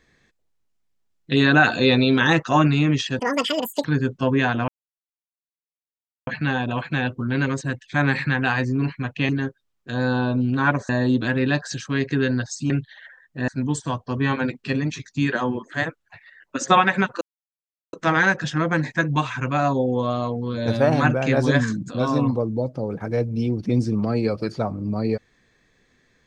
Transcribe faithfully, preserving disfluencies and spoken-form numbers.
هي لا يعني معاك اه ان هي مش تبقى افضل حل، بس فكره الطبيعه. لو احنا لو احنا كلنا مثلا اتفقنا احنا لا عايزين نروح مكان آه نعرف آه يبقى ريلاكس شويه كده نفسيا، آه نبص على الطبيعه ما نتكلمش كتير او فاهم. بس طبعا احنا طبعا كشباب هنحتاج بحر بقى و- انت فاهم بقى، ومركب لازم ويخت لازم اه. بلبطه والحاجات دي، وتنزل ميه وتطلع من الميه.